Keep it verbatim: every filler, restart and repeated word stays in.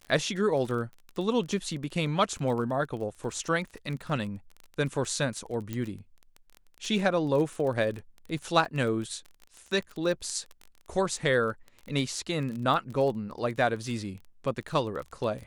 As she grew older, the little gypsy became much more remarkable for strength and cunning than for sense or beauty. She had a low forehead, a flat nose, thick lips, coarse hair, and a skin not golden like that of Zizi, but the color of clay.